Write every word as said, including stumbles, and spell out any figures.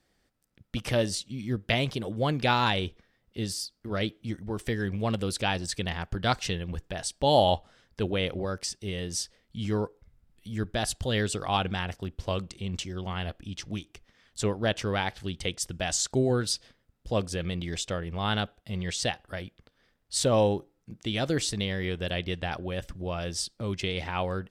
because you're banking one guy is right. You're, we're figuring one of those guys is going to have production, and with best ball, the way it works is your your best players are automatically plugged into your lineup each week. So it retroactively takes the best scores, plugs them into your starting lineup, and you're set, right? So the other scenario that I did that with was O J Howard